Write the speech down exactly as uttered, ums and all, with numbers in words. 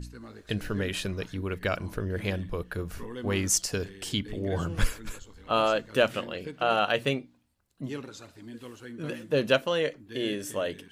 information that you would have gotten from your handbook of ways to keep warm. uh, definitely. Uh, I think th- there definitely is like